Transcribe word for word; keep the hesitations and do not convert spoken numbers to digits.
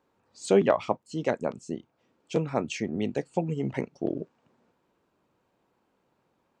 須由合資格人士進行全面的風險評估